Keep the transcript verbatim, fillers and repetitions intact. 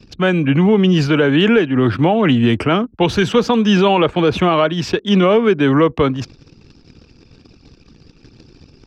Semaine du nouveau ministre de la Ville et du Logement, Olivier Klein. Pour ses soixante-dix ans, la Fondation Aralis innove et développe un dispositif